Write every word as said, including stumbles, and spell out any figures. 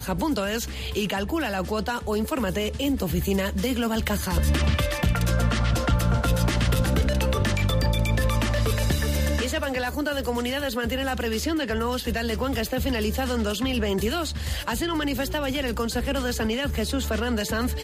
punto es y calcula la cuota o infórmate en tu oficina de Global Caja. Sepan que la Junta de Comunidades mantiene la previsión de que el nuevo hospital de Cuenca esté finalizado en dos mil veintidós. Así lo manifestaba ayer el consejero de Sanidad, Jesús Fernández Sanz.